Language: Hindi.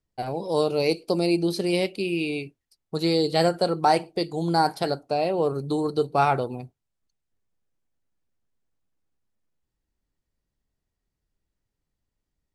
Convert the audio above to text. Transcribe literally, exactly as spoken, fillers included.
और एक तो मेरी दूसरी है कि मुझे ज्यादातर बाइक पे घूमना अच्छा लगता है, और दूर दूर पहाड़ों में।